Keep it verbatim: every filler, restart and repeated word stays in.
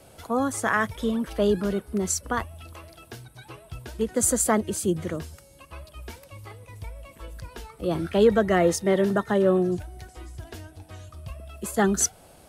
ko sa aking favorite na spot dito sa San Isidro. Ayan, kayo ba guys, meron ba kayong isang